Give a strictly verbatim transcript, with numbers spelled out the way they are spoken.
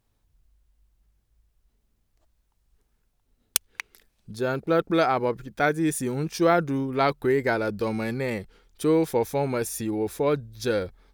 Dzeŋkple kple abɔƒitadi si ŋutsua ɖu la koe gale dɔme nɛ tso fɔfɔ̃me si wòfɔ dze